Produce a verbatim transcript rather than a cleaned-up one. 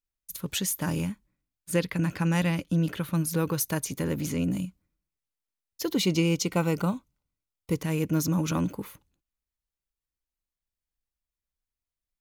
Przystaje, zerka na kamerę i mikrofon z logo stacji telewizyjnej. Co tu się dzieje ciekawego? Pyta jedno z małżonków.